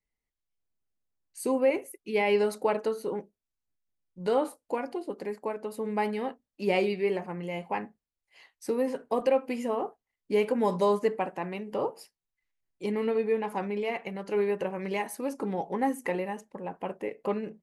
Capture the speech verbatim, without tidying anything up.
Subes y hay dos cuartos, un- dos cuartos o tres cuartos, un baño, y ahí vive la familia de Juan. Subes otro piso y hay como dos departamentos, y en uno vive una familia, en otro vive otra familia. Subes como unas escaleras por la parte, con